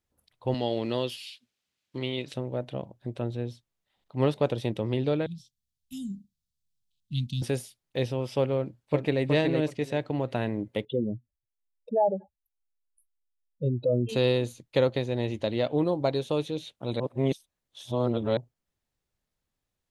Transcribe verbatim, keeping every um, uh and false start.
como unos mil, son cuatro, entonces, como unos cuatrocientos mil dólares. Sí. Entonces, eso solo, porque la idea no es que sea como tan pequeño. Claro. Sí. Entonces, creo que se necesitaría uno, varios socios, alrededor de son alrededor